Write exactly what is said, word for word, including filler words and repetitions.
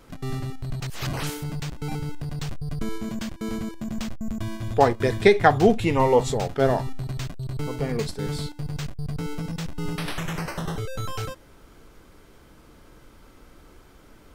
Poi perché Kabuki non lo so, però va bene lo stesso.